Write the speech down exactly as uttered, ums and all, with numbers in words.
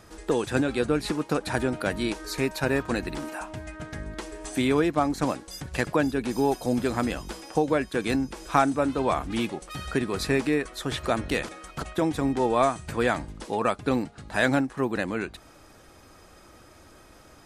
또 저녁 여덟 시부터 자정까지 세 차례 보내드립니다. 브이오에이 방송은 객관적이고 공정하며 포괄적인 한반도와 미국 그리고 세계 소식과 함께 각종 정보와 교양, 오락 등 다양한 프로그램을